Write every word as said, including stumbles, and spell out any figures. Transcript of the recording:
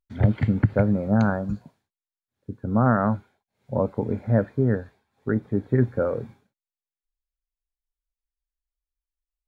nineteen seventy-nine to tomorrow. Look what we have here, three two two code.